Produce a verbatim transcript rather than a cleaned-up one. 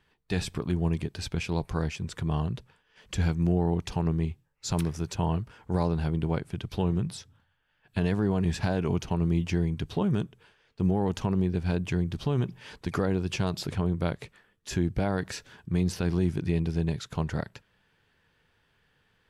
desperately want to get to Special Operations Command to have more autonomy some of the time rather than having to wait for deployments. And everyone who's had autonomy during deployment, the more autonomy they've had during deployment, the greater the chance they're coming back to barracks, means they leave at the end of their next contract.